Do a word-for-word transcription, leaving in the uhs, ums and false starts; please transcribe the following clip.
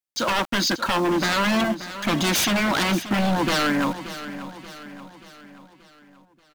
offers a columbarium, traditional and green burial.